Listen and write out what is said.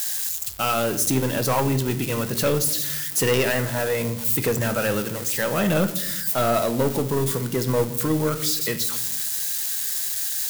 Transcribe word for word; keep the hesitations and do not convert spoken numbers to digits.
Uh, Stephen, as always, we begin with a toast. Today I am having, because now that I live in North Carolina, uh, a local brew from Gizmo Brewworks. It's